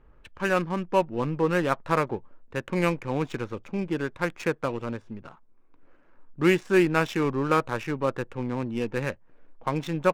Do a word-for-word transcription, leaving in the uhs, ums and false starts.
십팔 년 헌법 원본을 약탈하고 대통령 경호실에서 총기를 탈취했다고 전했습니다. 루이스 이나시오 룰라 다시우바 대통령은 이에 대해 광신적